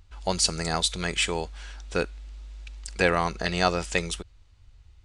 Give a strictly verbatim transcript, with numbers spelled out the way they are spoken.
on something else to make sure that there aren't any other things